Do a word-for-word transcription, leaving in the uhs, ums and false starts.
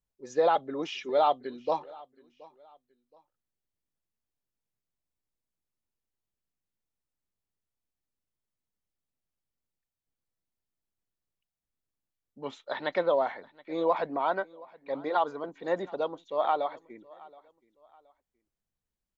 وازاي يلعب بالوش ويلعب بالظهر. بص احنا كذا واحد، في واحد معانا كان بيلعب زمان في نادي، فده مستواه اعلى واحد فينا.